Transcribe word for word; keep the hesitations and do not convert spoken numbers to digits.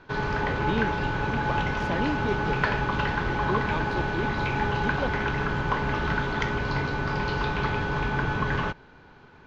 beam साडीन cake करता दोन आमचो केक जितलो